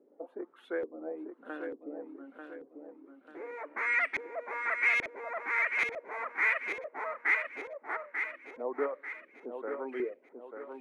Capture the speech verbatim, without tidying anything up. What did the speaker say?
Six, seven, eight, nine, ten, nine, no duck, no duck, no duck.